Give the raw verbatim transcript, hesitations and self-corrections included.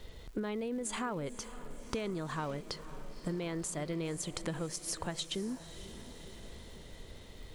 "My name is Howitt, Daniel Howitt," the man said in answer to the host's question.